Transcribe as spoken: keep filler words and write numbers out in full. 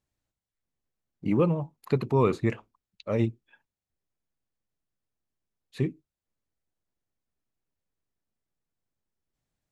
Y bueno, ¿qué te puedo decir? Ahí, sí,